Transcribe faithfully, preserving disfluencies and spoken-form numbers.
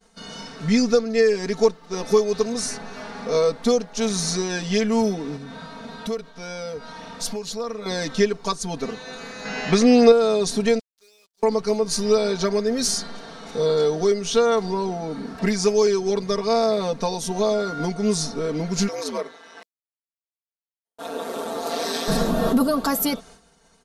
Быйыл да міне рекорд қойып отырмыз. төрт жүз елу төрт спортшылар келіп қатысып отыр. Біздің студент құрама командасы да жаман емес. Ойымша призовой орындарға таласуға мүмкіншілігіміз бар. Бүгін қасиет